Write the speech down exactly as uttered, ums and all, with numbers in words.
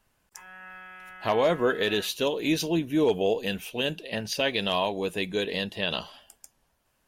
However, it is still easily viewable in Flint and Saginaw with a good antenna.